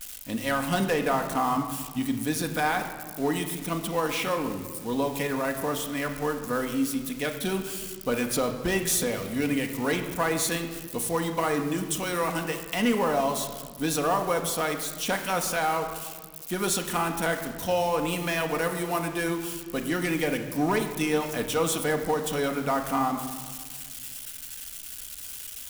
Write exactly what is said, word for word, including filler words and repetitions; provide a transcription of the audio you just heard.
And air hyundai dot com, you can visit that, or you can come to our showroom. We're located right across from the airport, very easy to get to, but it's a big sale. You're going to get great pricing. Before you buy a new Toyota or Hyundai anywhere else, visit our websites, check us out, give us a contact, a call, an email, whatever you want to do, but you're going to get a great deal at joseph airport toyota dot com.